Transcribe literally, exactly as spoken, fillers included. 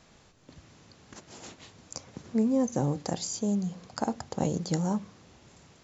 меня зовут арсений как твои дела